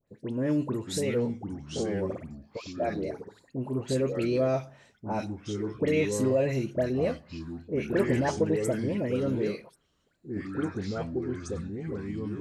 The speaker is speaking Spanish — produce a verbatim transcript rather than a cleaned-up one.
Tomé un crucero, un crucero por, por Italia, un crucero que iba a tres lugares de Italia, eh, creo que Nápoles también, ahí donde... Eh, creo que Nápoles también, ahí donde...